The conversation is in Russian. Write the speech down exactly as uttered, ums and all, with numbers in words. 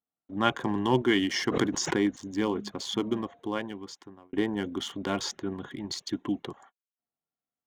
Однако многое еще предстоит сделать, особенно в плане восстановления государственных институтов.